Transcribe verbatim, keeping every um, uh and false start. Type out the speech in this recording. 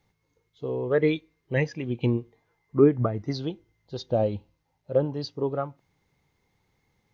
So very nicely we can do it by this way. Just I run this program.